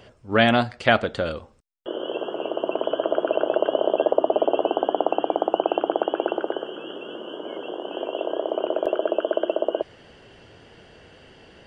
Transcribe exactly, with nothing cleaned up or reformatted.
Rana Capito.